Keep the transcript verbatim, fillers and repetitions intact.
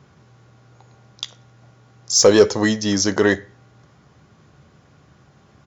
совет выйди из игры